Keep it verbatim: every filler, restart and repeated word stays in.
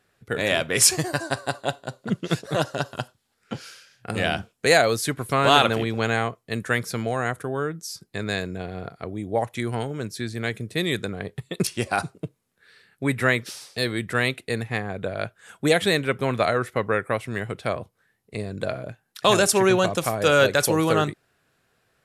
Yeah, basically. um, yeah. But yeah, it was super fun. And then people. we went out and drank some more afterwards. And then uh, we walked you home, and Susie and I continued the night. Yeah. We drank, we drank and had, uh, we actually ended up going to the Irish pub right across from your hotel. And, uh, oh, that's where we went. The, the like that's where we went on.